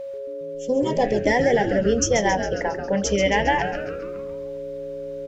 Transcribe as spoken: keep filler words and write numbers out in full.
Fou la capital de la província d'Àfrica, considerada